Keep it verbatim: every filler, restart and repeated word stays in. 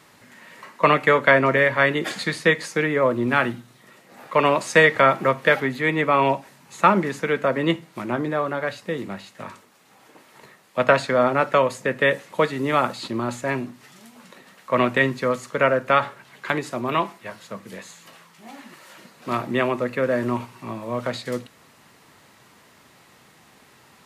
この教会の礼拝に出席するようになり、この聖歌ろっぴゃくじゅうにばんを賛美するたびに涙を流していました。私はあなたを捨てて孤児にはしません。この天地を作られた神様の約束です。まあ、宮本兄弟のお証しを